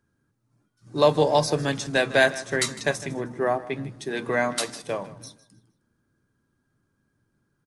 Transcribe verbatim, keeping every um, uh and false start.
Lovell also mentioned that bats during testing were dropping to the ground like stones.